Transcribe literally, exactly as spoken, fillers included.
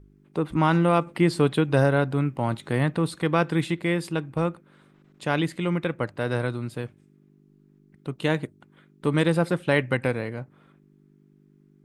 तो मान लो आपकी सोचो देहरादून पहुंच गए हैं, तो उसके बाद ऋषिकेश लगभग चालीस किलोमीटर पड़ता है देहरादून से। तो क्या, तो मेरे हिसाब से फ़्लाइट बेटर रहेगा।